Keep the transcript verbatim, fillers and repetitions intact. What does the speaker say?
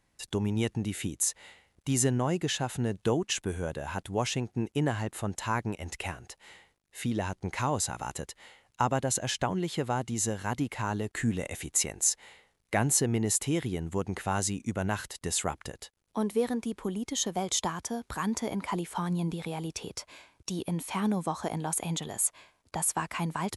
dominierten die Feeds. Diese neu geschaffene Doge-Behörde hat Washington innerhalb von Tagen entkernt. Viele hatten Chaos erwartet, aber das Erstaunliche war diese radikale, kühle Effizienz. Ganze Ministerien wurden quasi über Nacht disrupted. Und während die politische Welt starrte, brannte in Kalifornien die Realität. Die Inferno-Woche in Los Angeles. Das war kein Waldbrand.